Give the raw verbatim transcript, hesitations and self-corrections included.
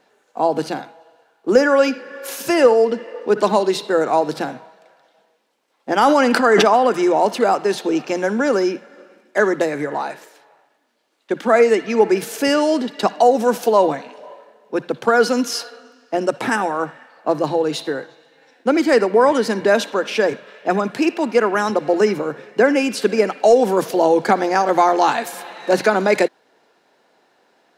all the time. Literally filled with the Holy Spirit all the time. And I want to encourage all of you all throughout this weekend and really every day of your life to pray that you will be filled to overflowing with the presence and the power of the Holy Spirit. Let me tell you, the world is in desperate shape. And when people get around a believer, there needs to be an overflow coming out of our life that's going to make a